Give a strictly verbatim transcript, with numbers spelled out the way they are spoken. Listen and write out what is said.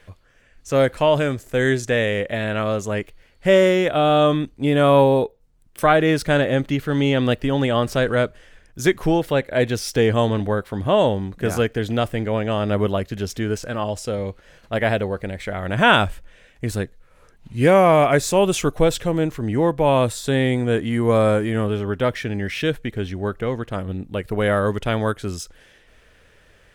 So I call him Thursday and I was like, hey, um, you know, Friday is kind of empty for me. I'm like the only on-site rep. Is it cool if like I just stay home and work from home? Because yeah. like there's nothing going on. I would like to just do this. And also like I had to work an extra hour and a half. He's like, yeah, I saw this request come in from your boss saying that you, uh, you know, there's a reduction in your shift because you worked overtime. And like the way our overtime works is